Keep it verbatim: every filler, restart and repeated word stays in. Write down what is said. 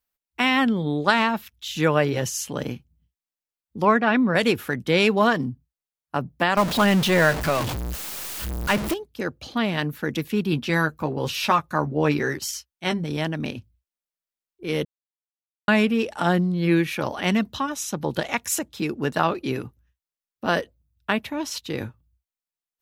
and laughed joyously. Lord, I'm ready for day one of Battle Plan Jericho. I think your plan for defeating Jericho will shock our warriors and the enemy. It's mighty unusual and impossible to execute without you, but I trust you.